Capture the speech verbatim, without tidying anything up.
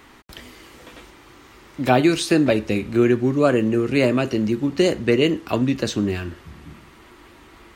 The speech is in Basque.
Gailur zenbaitek geure buruaren neurria ematen digute beren handitasunean.